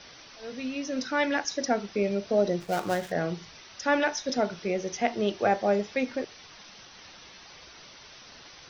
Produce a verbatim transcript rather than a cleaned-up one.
I will be using time-lapse photography and recording throughout my film. Time-lapse photography is a technique whereby the frequent